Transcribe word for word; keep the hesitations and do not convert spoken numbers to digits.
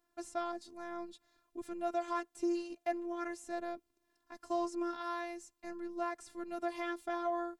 massage lounge with another hot tea and water setup. I close my eyes and relax for another half hour.